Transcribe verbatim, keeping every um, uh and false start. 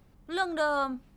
เรื่องเดิม